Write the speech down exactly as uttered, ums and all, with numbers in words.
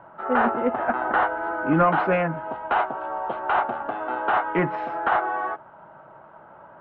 Yeah. You know what I'm saying? It's